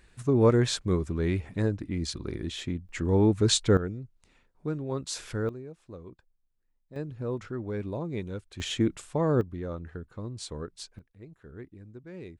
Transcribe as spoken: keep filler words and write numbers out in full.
the water smoothly and easily as she drove astern, when once fairly afloat, and held her way long enough to shoot far beyond her consorts at anchor in the bay.